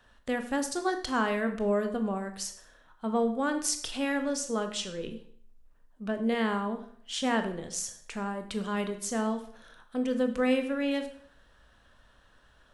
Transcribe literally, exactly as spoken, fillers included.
Their festal attire bore the marks of a once careless luxury, but now shabbiness tried to hide itself under the bravery of